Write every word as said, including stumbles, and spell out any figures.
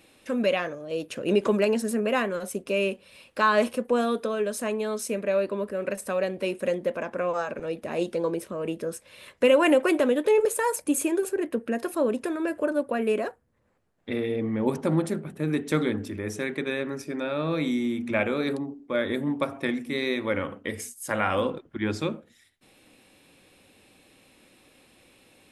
En verano, de hecho, y mi cumpleaños es en verano, así que cada vez que puedo, todos los años, siempre voy como que a un restaurante diferente para probar, ¿no? Y ahí tengo mis favoritos. Pero bueno, cuéntame, tú también me estabas diciendo sobre tu plato favorito, no me acuerdo cuál era. Eh, me gusta mucho el pastel de choclo en Chile, ese es el que te he mencionado y claro, es un, pa- es un pastel que, bueno, es salado, curioso.